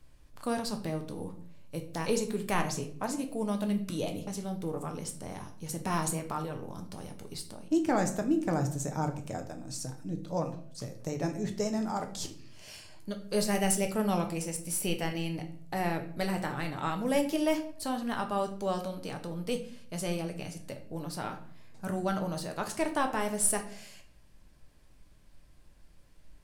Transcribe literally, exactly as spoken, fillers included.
Koira sopeutuu, että ei se kyllä kärsi, varsinkin kun on toinen pieni. Ja silloin on turvallista ja, ja se pääsee paljon luontoon ja puistoihin. Minkälaista, minkälaista se arki käytännössä nyt on, se teidän yhteinen arki? No, jos lähdetään sille kronologisesti siitä, niin äh, me lähdetään aina aamulenkille. Se on semmoinen about puoli tuntia tunti. Ja sen jälkeen sitten Uno saa ruuan. Uno syö kaksi kertaa päivässä.